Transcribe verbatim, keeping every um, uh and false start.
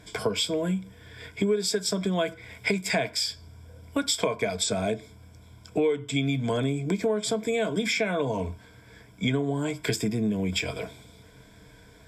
personally, he would have said something like, hey, Tex, let's talk outside. Or, do you need money? We can work something out. Leave Sharon alone. You know why? Because they didn't know each other.